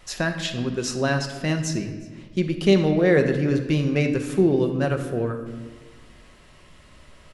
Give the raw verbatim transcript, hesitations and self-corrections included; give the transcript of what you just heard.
satisfaction with this last fancy, he became aware that he was being made the fool of metaphor.